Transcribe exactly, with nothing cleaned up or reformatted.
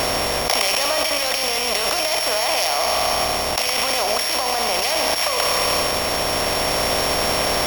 내가 만든 요리는 누구나 좋아해요. 일 분에 오십억만 내면